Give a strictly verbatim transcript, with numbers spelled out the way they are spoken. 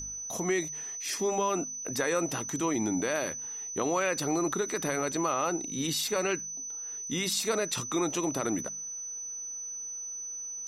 코믹 휴먼 자이언 다큐도 있는데 영화의 장르는 그렇게 다양하지만 이 시간을 이 시간의 접근은 조금 다릅니다.